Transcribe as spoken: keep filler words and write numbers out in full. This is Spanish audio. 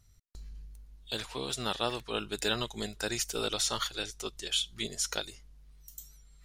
El juego es narrado por el veterano comentarista de Los Angeles Dodgers Vin Scully.